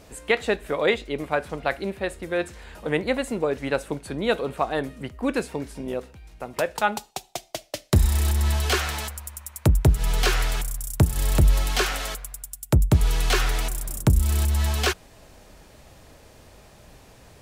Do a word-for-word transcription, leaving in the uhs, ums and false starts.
Sketchet für euch, ebenfalls von Plugin-Festivals. Und wenn ihr wissen wollt, wie das funktioniert und vor allem, wie gut es funktioniert, dann bleibt dran!